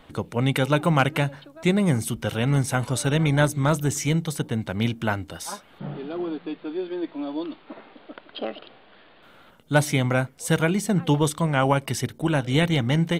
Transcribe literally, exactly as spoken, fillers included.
Hidropónicas La Comarca tienen en su terreno en San José de Minas más de ciento setenta mil plantas. El agua de treinta días viene con abono. Chévere. La siembra se realiza en tubos con agua que circula diariamente